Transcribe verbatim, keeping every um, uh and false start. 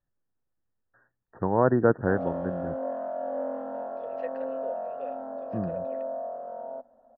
병아리가 잘 먹는 약. 검색하는 거 없는 거야. 검색하다 음. 걸려.